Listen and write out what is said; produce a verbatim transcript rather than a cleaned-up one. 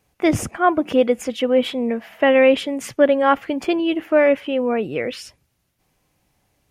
This complicated situation of federations splitting off continued for a few more years.